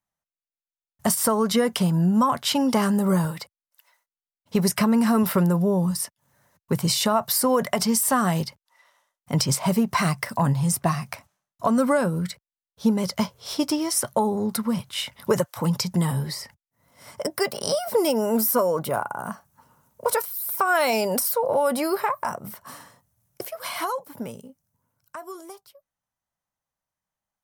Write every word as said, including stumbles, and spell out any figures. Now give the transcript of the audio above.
A soldier came marching down the road. He was coming home from the wars, with his sharp sword at his side and his heavy pack on his back. On the road, he met a hideous old witch with a pointed nose. "Good evening, soldier. What a fine sword you have. If you help me, I will let you..."